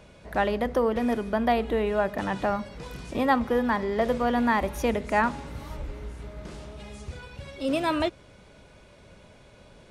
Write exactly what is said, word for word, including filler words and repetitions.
തക്കാളിയുടെ തോല് നിർബന്ധമായിട്ട് ഒഴിവാക്കണം കേട്ടോ. ഇനി നമുക്കിത് നല്ലതുപോലെ ഒന്ന് അരച്ചെടുക്കാം. ഇനി നമ്മൾ